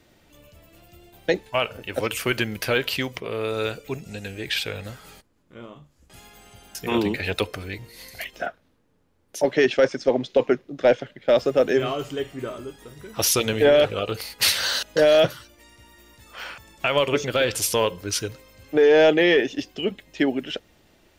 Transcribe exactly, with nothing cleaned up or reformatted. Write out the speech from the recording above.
Hey. Warte, ihr wollt vorher den Metallcube äh, unten in den Weg stellen, ne? Ja. Mhm. Den kann ich ja doch bewegen. Alter. Okay, ich weiß jetzt, warum es doppelt und dreifach gecastet hat eben. Ja, es leckt wieder alles, danke. Hast du nämlich ja. gerade. Ja. Einmal drücken reicht, das dauert ein bisschen. Nee, nee, ich, ich drück theoretisch